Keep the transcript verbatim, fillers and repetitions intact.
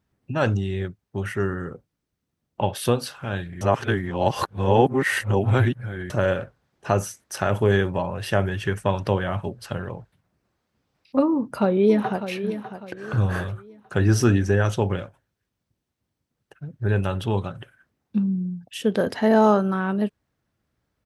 那你不是哦，酸菜鱼、辣的鱼哦，哦不是我以为才它才会往下面去放豆芽和午餐肉。哦，烤鱼也好吃。嗯，可惜自己在家做不了，有点难做感觉。嗯，是的，他要拿那